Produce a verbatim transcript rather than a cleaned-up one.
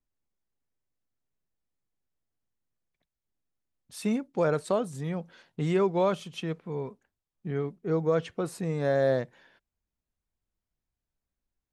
Sim, pô, era sozinho. E eu gosto, tipo, eu, eu gosto, tipo assim, é.